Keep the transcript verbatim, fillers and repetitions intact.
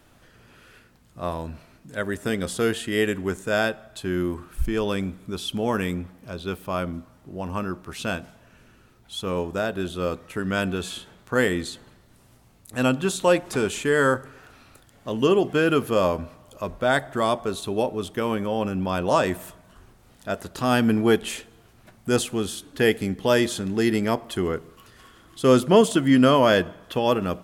Um, everything associated with that to feeling this morning as if I'm one hundred percent. So that is a tremendous praise. And I'd just like to share a little bit of a, a backdrop as to what was going on in my life at the time in which this was taking place and leading up to it. So as most of you know, I had taught in a